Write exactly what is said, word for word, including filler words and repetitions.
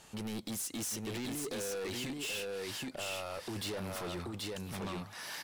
gini is is really a huge uh, ujian for you, ujian for you.